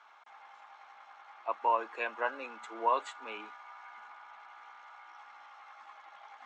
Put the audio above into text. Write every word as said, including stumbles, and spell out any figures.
A boy came running towards me.